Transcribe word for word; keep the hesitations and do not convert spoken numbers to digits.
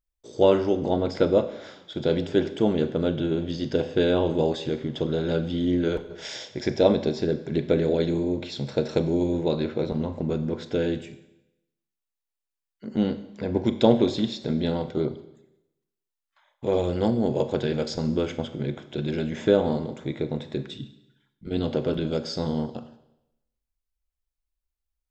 trois jours grand max là-bas, parce que tu as vite fait le tour, mais il y a pas mal de visites à faire, voir aussi la culture de la, la ville, euh, et cetera. Mais tu as les palais royaux qui sont très très beaux, voir des, par exemple un combat de boxe thaï. tu- Hmm. Il y a beaucoup de temples aussi, si t'aimes bien un peu. Euh, non, bon, après t'as les vaccins de base, je pense que, mais que t'as déjà dû faire hein, dans tous les cas quand t'étais petit. Mais non, t'as pas de vaccin.